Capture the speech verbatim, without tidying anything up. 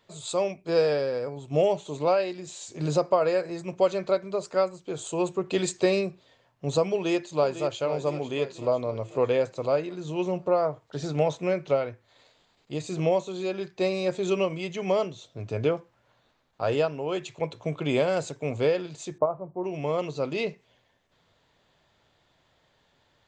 São é, os monstros lá, eles, eles aparecem, eles não podem entrar dentro das casas das pessoas porque eles têm uns amuletos lá. Eles acharam uns amuletos lá na, na floresta lá e eles usam para esses monstros não entrarem. E esses monstros ele tem a fisionomia de humanos, entendeu? Aí à noite, com, com criança, com velho, eles se passam por humanos ali.